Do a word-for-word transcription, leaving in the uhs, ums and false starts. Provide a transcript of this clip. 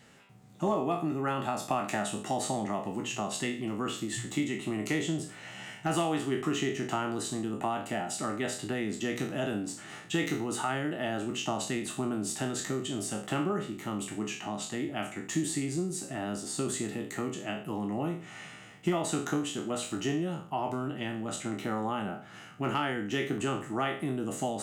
Hello, welcome to the Roundhouse Podcast with Paul Suellentrop of Wichita State University Strategic Communications. As always, we appreciate your time listening to the podcast. Our guest today is Jacob Edens. Jacob was hired as Wichita State's women's tennis coach in September. He comes to Wichita State after two seasons as associate head coach at Illinois. He also coached at West Virginia, Auburn, and Western Carolina. When hired, Jacob jumped right into the fall